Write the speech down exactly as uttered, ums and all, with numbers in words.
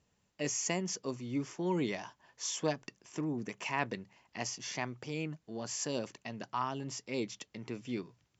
A sense of euphoria swept through the cabin as champagne was served and the islands edged into view.